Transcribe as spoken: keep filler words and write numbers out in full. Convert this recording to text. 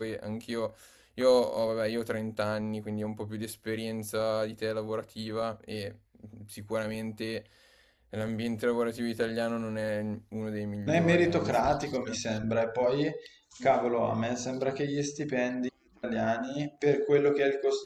Poi anch'io, io ho, vabbè, io ho trenta anni, quindi ho un po' più di esperienza di te lavorativa e sicuramente l'ambiente lavorativo italiano non è uno dei Non è migliori, non so se meritocratico, mi tu... sembra. E poi, cavolo, a me sembra che gli stipendi italiani, per quello che è il costo